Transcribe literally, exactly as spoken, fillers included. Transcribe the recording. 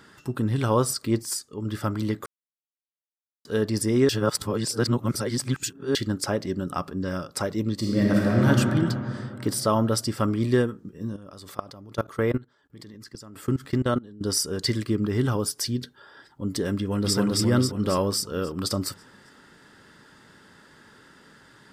Spuk in Hill House geht's um die Familie. Äh, die Serie schärft vor euch verschiedenen Zeitebenen ab. In der Zeitebene, die mehr in der Vergangenheit spielt, geht es darum, dass die Familie, also Vater, Mutter Crane, mit den insgesamt fünf Kindern in das äh, titelgebende Hill House zieht und ähm, die wollen das renovieren, um daraus, äh, um das dann zu